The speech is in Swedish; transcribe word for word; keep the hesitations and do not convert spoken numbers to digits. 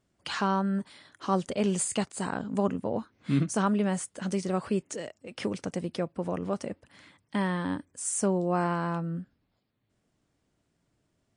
Han har alltid älskat så här Volvo. Mm. Så han blev mest, han tyckte det var skitcoolt att jag fick jobb på Volvo typ. Uh, så uh,